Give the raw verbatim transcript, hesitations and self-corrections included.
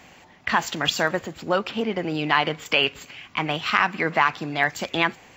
customer service. It's located in the United States, and they have your vacuum there to answer